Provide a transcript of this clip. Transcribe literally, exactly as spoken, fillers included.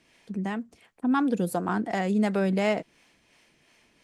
şekilde. Tamamdır o zaman. Ee, yine böyle